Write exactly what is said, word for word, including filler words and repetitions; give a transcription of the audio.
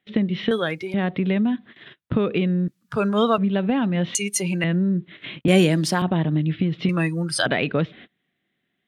fuldstændig sidder i det her dilemma på en, på en måde, hvor vi lader være med at sige til hinanden, ja, jamen, så arbejder man jo firs timer i ugen, så er der ikke også